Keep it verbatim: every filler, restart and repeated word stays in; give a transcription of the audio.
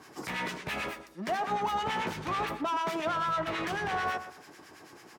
Never wanna put my arm in the light.